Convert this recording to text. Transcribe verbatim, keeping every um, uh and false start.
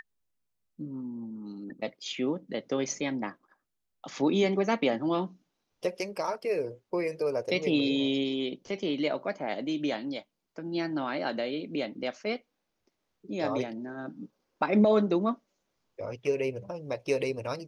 Ừm, để chút, để tôi xem nào. Phú Yên có giáp biển không không? Chắc chắn có chứ, Phú Yên tôi là Thế tỉnh ven biển mà. thì thế thì liệu có thể đi biển nhỉ? Tôi nghe nói ở đấy biển đẹp phết, như là Trời, biển ờ, Bãi Môn đúng không? trời chưa đi mà nói mà chưa đi mà nói